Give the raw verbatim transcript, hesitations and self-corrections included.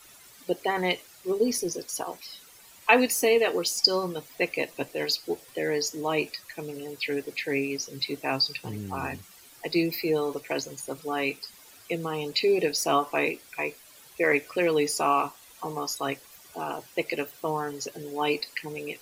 but then it releases itself. I would say that we're still in the thicket, but there's there is light coming in through the trees in two thousand twenty-five. Mm. I do feel the presence of light. In my intuitive self, I, I very clearly saw almost like a thicket of thorns and light coming